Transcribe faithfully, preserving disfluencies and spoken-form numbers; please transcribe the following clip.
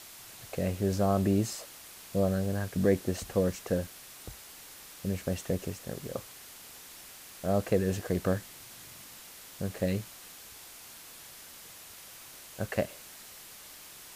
Okay, here's zombies. Well, and I'm gonna have to break this torch to finish my staircase. There we go. Okay, there's a creeper. Okay. Okay.